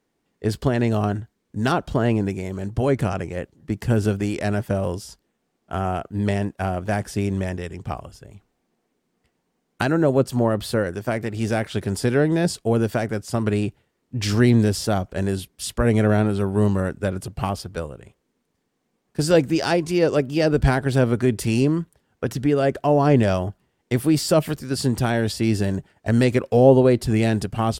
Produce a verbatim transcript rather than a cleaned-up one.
is planning on not playing in the game and boycotting it because of the N F L's uh, man, uh, vaccine mandating policy. I don't know what's more absurd, the fact that he's actually considering this or the fact that somebody dreamed this up and is spreading it around as a rumor that it's a possibility. Because, like, the idea, like, yeah, the Packers have a good team, but to be like, oh, I know, if we suffer through this entire season and make it all the way to the end to possibly